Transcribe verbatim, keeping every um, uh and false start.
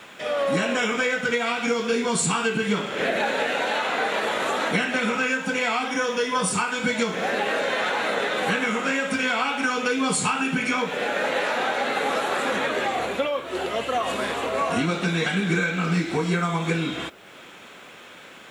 എന്റെ ഹൃദയത്തിലെ ആഗ്രഹം ദൈവം സാധിപ്പിക്കും. എന്റെ ഹൃദയത്തിലെ ആഗ്രഹം ദൈവം സാധിപ്പിക്കും. എന്റെ ഹൃദയത്തിലെ ആഗ്രഹം ദൈവം സാധിപ്പിക്കും. ദൈവത്തിന്റെ അനുഗ്രഹങ്ങൾ നീ കൊയ്യണമെങ്കിൽ